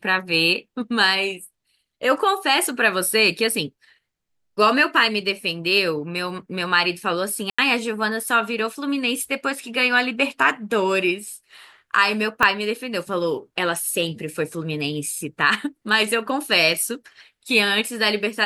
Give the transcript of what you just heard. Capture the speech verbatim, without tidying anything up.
pra ver, mas eu confesso pra você que, assim, igual meu pai me defendeu, meu, meu marido falou assim, ai, a Giovana só virou Fluminense depois que ganhou a Libertadores. Aí meu pai me defendeu, falou, ela sempre foi Fluminense, tá? Mas eu confesso que antes da Libertadores